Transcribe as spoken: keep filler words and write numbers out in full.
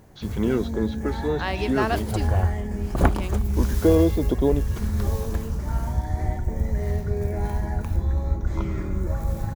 Ingenieros, con su personaje. I give that up too. Porque cada vez se toca bonito.